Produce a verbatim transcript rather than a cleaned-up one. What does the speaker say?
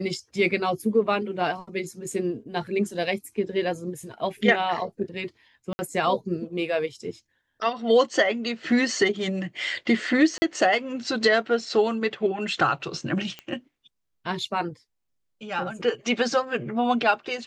ich dir genau zugewandt oder habe ich so ein bisschen nach links oder rechts gedreht, also ein bisschen auf dir ja. aufgedreht. Sowas ist ja auch mega wichtig. Auch wo zeigen die Füße hin? Die Füße zeigen zu der Person mit hohem Status, nämlich. Ah, spannend. Ja, und die Person, wo man glaubt, die ist